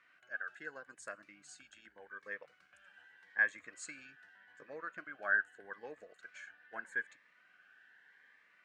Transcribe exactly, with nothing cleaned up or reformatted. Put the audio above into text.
and our P eleven seventy C G motor label. As you can see, the motor can be wired for low voltage, one fifty.